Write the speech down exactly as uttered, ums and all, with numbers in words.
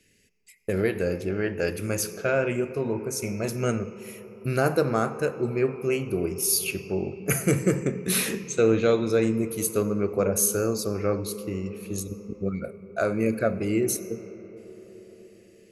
É verdade, é verdade. Mas, cara, e eu tô louco assim. Mas, mano, nada mata o meu Play dois. Tipo, são jogos ainda que estão no meu coração, são jogos que fizeram a minha cabeça.